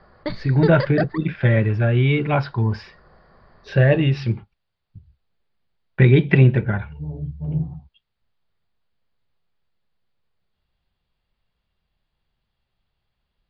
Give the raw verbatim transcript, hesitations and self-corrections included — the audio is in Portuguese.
Segunda-feira eu tô de férias, aí lascou-se. Seríssimo. Peguei trinta, cara.